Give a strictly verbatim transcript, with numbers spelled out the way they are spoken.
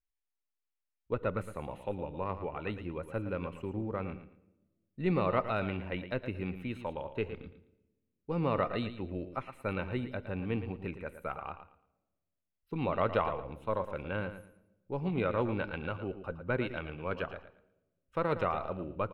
وتبسم صلى الله عليه وسلم سرورا لما رأى من هيئتهم في صلاتهم، وما رأيته أحسن هيئة منه تلك الساعة. ثم رجع وانصرف الناس وهم يرون أنه قد برئ من وجعه، فرجع أبو بكر